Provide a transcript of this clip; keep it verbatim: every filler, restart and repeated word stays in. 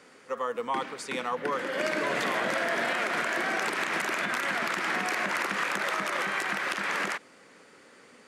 of our democracy and our work goes on.